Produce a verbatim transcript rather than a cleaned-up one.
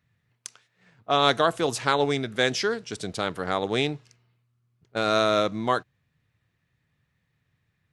Uh, Garfield's Halloween Adventure, just in time for Halloween. Uh, Mark